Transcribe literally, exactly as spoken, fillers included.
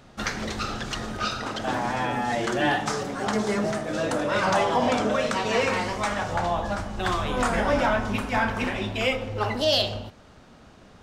ตายละอะไรก็ไม่รู้ไอ้เจ๊แล้วก็จะพอสักหน่อยแต่ว่ายานทิพย์ยานทิพย์ไอ้เจ๊หลวงพี่